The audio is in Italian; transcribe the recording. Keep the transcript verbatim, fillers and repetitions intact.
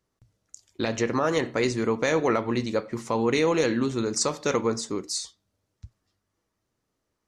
La Germania è il paese europeo con la politica più favorevole all'uso del software open source.